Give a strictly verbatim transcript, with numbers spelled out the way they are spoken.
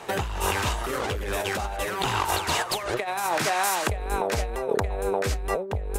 Work it out. Work out.